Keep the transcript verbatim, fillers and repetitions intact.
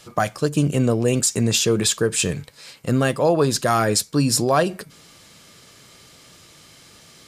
by clicking in the links in the show description. And like always, guys, please like,